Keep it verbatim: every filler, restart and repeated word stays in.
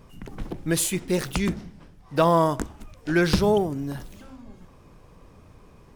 me suis perdu dans le jaune.